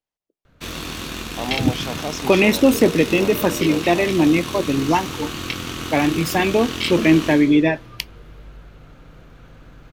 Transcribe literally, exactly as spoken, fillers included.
Con esto se pretende facilitar el manejo del banco, garantizando su rentabilidad.